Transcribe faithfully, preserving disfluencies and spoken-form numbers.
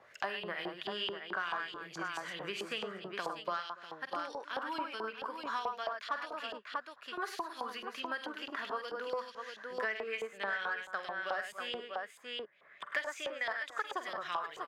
ꯑꯩꯅ ꯑꯩꯒꯤ ꯀꯥꯔꯒꯤ ꯏꯟꯖꯤꯟ ꯁꯔꯚꯤꯁꯤꯡ ꯇꯧꯕ ꯑꯗꯨ ꯑꯔꯣꯏꯕ ꯃꯤꯀꯨꯞ ꯐꯥꯎꯕ ꯊꯥꯗꯣꯛꯈꯤ ꯑꯃꯁꯨꯡ ꯍꯧꯖꯤꯛꯇꯤ ꯃꯗꯨꯒꯤ ꯊꯕꯛ ꯑꯗꯨ ꯒꯔꯦꯖꯅ ꯇꯧꯕ ꯑꯁꯤ ꯇꯁꯦꯡꯅ ꯇꯨꯀꯠꯆꯕ ꯐꯥꯎꯔꯤ꯫